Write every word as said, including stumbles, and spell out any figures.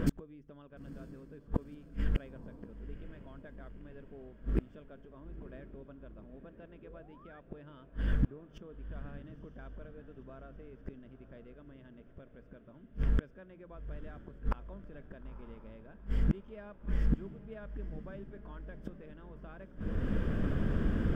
इसको भी इस्तेमाल करना चाहते हो तो इसको भी ट्राई कर सकते हो। तो देखिए मैं कॉन्टैक्ट ऐप में इधर को इंस्टॉल कर चुका हूँ, इसको डायरेक्ट ओपन करता हूँ। ओपन करने के बाद देखिए आपको यहाँ डोंट शो दिख रहा है ना, इसको टैप करोगे तो दोबारा से स्क्रीन नहीं दिखाई देगा। मैं यहाँ नेक्स्ट पर प्रेस करता हूँ। प्रेस करने के बाद पहले आपको अकाउंट सेलेक्ट करने के लिए कहेगा। देखिए आप जो भी आपके मोबाइल पे कॉन्टैक्ट्स होते हैं ना वो सारे